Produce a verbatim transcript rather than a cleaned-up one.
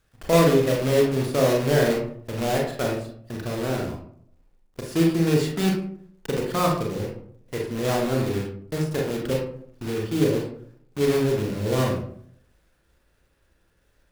party had made themselves merry at my expense until now. But seeking to speak to the constable, his male members instantly took to their heels, leaving the room alone.